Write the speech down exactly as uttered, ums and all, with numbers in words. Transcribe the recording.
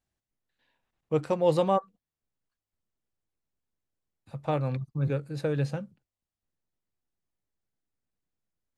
Bakalım o zaman, ha, pardon lafımı gö- söylesen.